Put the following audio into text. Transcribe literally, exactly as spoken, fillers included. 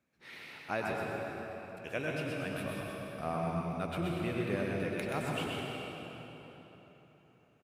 Also, relativ einfach. Ähm, natürlich wäre der, der klassische